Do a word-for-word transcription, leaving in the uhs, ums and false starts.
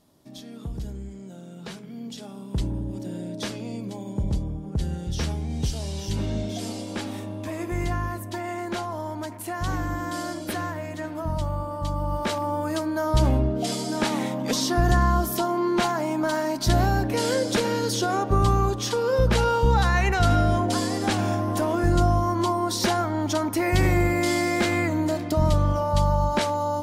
之后等了很久的寂寞的双手 Baby I spend all my time 在等候 You know You should also my my 这感觉说不出口 I know 都与落幕上装听